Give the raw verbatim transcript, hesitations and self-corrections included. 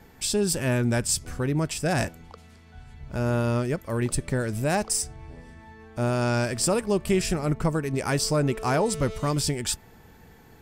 and that's pretty much that. Uh, yep, already took care of that. Uh, exotic location uncovered in the Icelandic Isles by promising ex